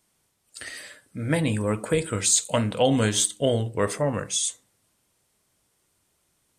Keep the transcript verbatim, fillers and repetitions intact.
Many were Quakers and almost all were farmers.